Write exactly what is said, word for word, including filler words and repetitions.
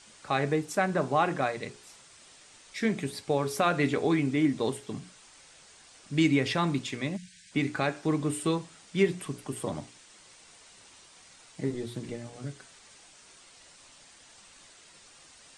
Kaybetsen de var gayret. Çünkü spor sadece oyun değil dostum. Bir yaşam biçimi, bir kalp vurgusu, bir tutku sonu. Ne diyorsun genel olarak?